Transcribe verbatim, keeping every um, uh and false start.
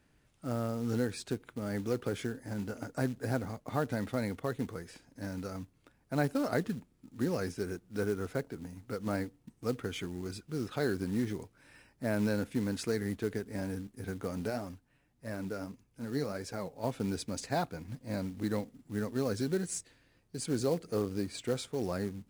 Uh, the nurse took my blood pressure, and uh, I had a hard time finding a parking place. And um, and I thought I didn't realize that it that it affected me, but my blood pressure was was higher than usual. And then a few minutes later, he took it, and it, it had gone down. And um, and I realized how often this must happen, and we don't we don't realize it. But it's it's a result of the stressful life